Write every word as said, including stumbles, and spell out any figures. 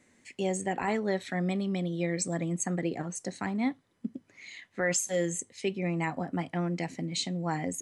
is that I lived for many, many years letting somebody else define it versus figuring out what my own definition was.